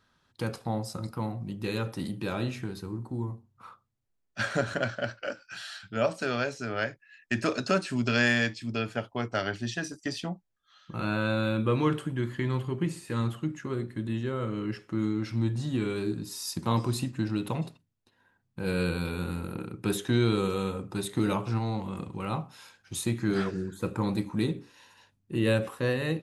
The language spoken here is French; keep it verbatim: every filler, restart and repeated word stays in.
Quatre ans, cinq ans, mais que derrière, t'es hyper riche, euh, ça vaut le coup, hein. Alors, c'est vrai, c'est vrai. Et toi, toi, tu voudrais, tu voudrais faire quoi? T'as réfléchi à cette question? Euh, bah moi, le truc de créer une entreprise, c'est un truc, tu vois, que déjà, euh, je peux, je me dis, euh, c'est pas impossible que je le tente. Euh, parce que euh, parce que l'argent, euh, voilà, je sais que ça peut en découler. Et après.